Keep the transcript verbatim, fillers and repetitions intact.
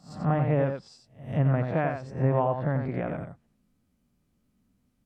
my hips, and my chest, they've all turned together.